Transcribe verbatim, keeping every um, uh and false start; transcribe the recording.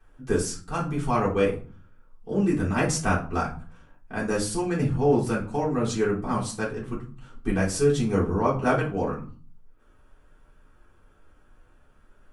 This can't be far away. Only the night's that black, and there's so many holes and corners hereabouts that it would be like searching a rabbit warren.